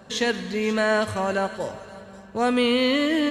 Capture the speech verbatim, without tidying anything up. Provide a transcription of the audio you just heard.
شر ما خلق ومن